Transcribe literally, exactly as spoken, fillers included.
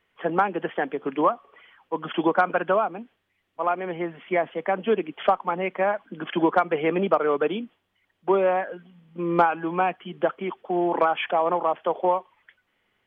چەند مانگە دەستیان پێ کردووە و گفتوگۆکان بەردەوامن بەڵام ئێمە هێز سیاسیەکان جۆرێک اتفاقمان هەیە کە گفتوگۆکان بەهێمنی بەڕێوەبەرین بۆیە معلوماتی دقیق و ڕاشکاوانە و ڕاستەوخۆ